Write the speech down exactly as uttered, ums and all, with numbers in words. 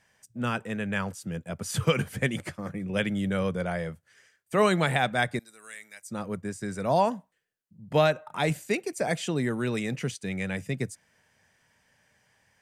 not an announcement episode of any kind, letting you know that I have throwing my hat back into the ring. That's not what this is at all. But I think it's actually a really interesting, and I think it's